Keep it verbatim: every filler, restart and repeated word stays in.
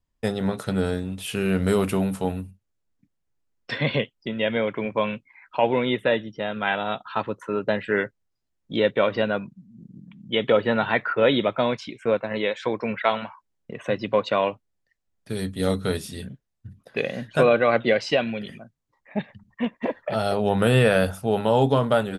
那你们可能是没有中锋。对，今年没有中锋，好不容易赛季前买了哈弗茨，但是也表现的也表现的还可以吧，刚有起色，但是也受重伤嘛，也赛季报销了。对，比较可惜。嗯，对，说到但这儿还比较羡慕你们。呃，我们也我们欧冠半决